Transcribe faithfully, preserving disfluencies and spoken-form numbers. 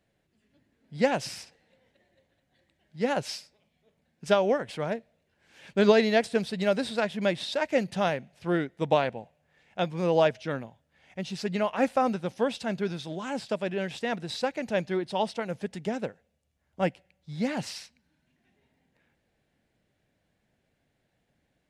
Yes. Yes. That's how it works, right? The lady next to him said, you know, this is actually my second time through the Bible and the Life Journal. And she said, you know, I found that the first time through, there's a lot of stuff I didn't understand, but the second time through, it's all starting to fit together. Like, yes.